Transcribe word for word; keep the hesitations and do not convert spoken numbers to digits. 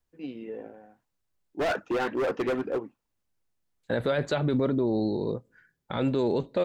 دي آه، وقت يعني وقت جامد قوي. انا في واحد صاحبي برضو عنده قطة،